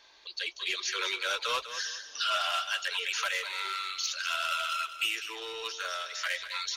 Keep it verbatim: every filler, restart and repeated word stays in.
hi podíem fer una mica de tot, a tenir diferents pisos, diferents